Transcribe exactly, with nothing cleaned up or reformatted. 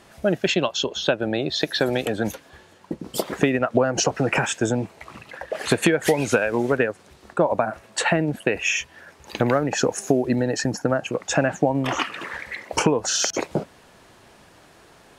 I'm only fishing like sort of seven metres, six, seven metres, and feeding that worm, stopping the casters, and there's a few F ones there already. I've got about ten fish, and we're only sort of forty minutes into the match. We've got ten F ones plus